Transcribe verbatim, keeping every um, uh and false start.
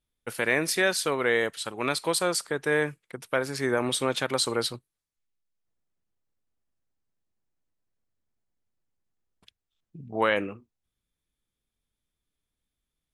preferencias sobre pues algunas cosas. ¿Qué te, qué te parece si damos una charla sobre eso? Bueno,